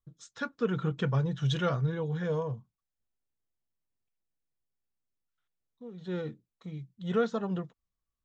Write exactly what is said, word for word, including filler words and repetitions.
스태프들을 그렇게 많이 두지를 않으려고 해요. 그 이제 그 일할 사람들